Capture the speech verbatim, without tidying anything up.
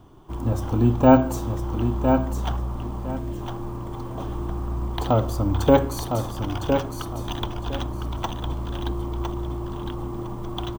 Just delete that. Just delete that. Delete that. Type some text. Type some text.